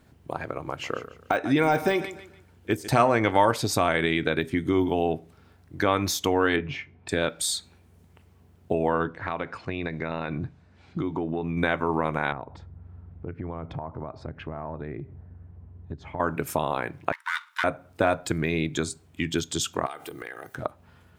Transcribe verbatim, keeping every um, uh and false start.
I have it on my shirt. I, you know, I think it's telling of our society that if you Google gun storage tips or how to clean a gun, Google will never run out. But if you want to talk about sexuality, it's hard to find. Like that, that to me, just you just described America.